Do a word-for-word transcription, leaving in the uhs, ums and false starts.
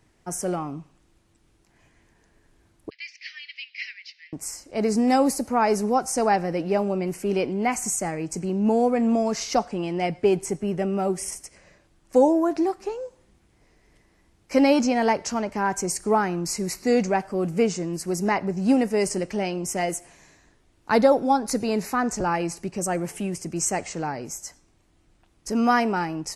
us along. With this kind of encouragement, it is no surprise whatsoever that young women feel it necessary to be more and more shocking in their bid to be the most forward-looking. Canadian electronic artist Grimes, whose third record, Visions, was met with universal acclaim, says, "I don't want to be infantilized because I refuse to be sexualized." To my mind,